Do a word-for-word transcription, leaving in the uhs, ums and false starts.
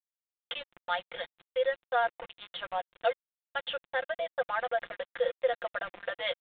Michael திறன்சார் குடியேற்றவாதிகள் மற்றும் சர்வதேச மாணவர்களுக்கு திறக்கப்பட உள்ளது.